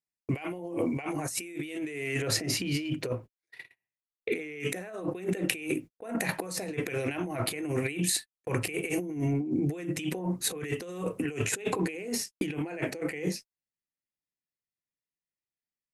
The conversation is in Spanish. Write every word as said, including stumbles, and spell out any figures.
Vamos, vamos así bien de lo sencillito. Eh, ¿te has dado cuenta que cuántas cosas le perdonamos a Keanu Reeves? Porque es un buen tipo, sobre todo lo chueco que es y lo mal actor que es.